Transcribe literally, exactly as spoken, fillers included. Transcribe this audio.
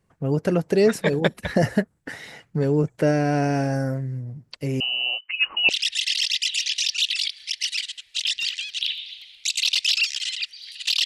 Me gustan los tres, me gusta, me gusta mm, eh,